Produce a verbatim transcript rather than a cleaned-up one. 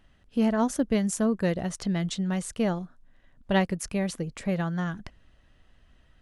He had also been so good as to mention my skill, but I could scarcely trade on that.